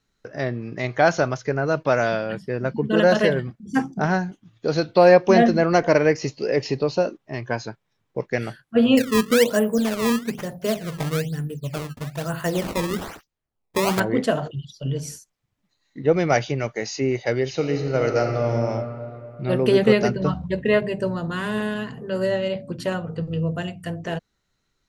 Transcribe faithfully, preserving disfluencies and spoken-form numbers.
en, en casa, más que nada para que la cultura se... Ajá, o sea, todavía pueden claro. tener una carrera exitosa en casa. ¿Por qué no? Oye, ¿y tú alguna vez escuchaste lo que a mi papá me contaba Javier Solís? ¿Tu mamá escuchaba Javier Solís? Yo me imagino que sí, Javier Solís, la verdad no, no lo porque yo ubico creo que tu, tanto. ma- yo creo que tu mamá lo debe haber escuchado porque a mi papá le encanta.